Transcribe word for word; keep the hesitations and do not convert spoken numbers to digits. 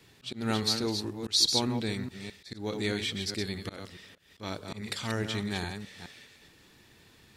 in the realm still responding to what the ocean is giving, but, but encouraging that.